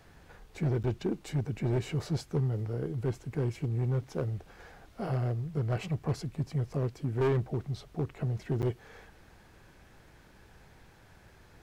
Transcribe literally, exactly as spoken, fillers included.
to the to the judicial system and the investigation unit and um, the National Prosecuting Authority. Very important support coming through there.